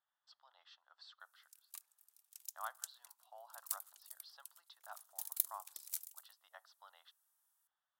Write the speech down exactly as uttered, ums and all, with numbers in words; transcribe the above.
explanation of scriptures. Now I presume Paul had reference here simply to that form of prophecy, which is the explanation